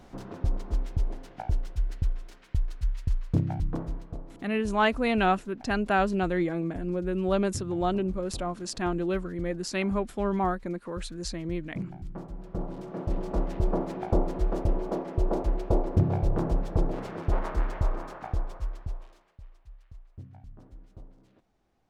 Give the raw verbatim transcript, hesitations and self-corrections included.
And it is likely enough that ten thousand other young men within the limits of the London Post Office town delivery made the same hopeful remark in the course of the same evening.